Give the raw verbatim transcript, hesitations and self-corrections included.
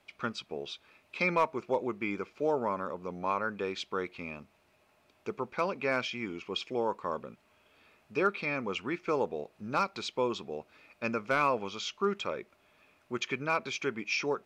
principles, came up with what would be the forerunner of the modern-day spray can. The propellant gas used was fluorocarbon. Their can was refillable, not disposable, and the valve was a screw type, which could not distribute short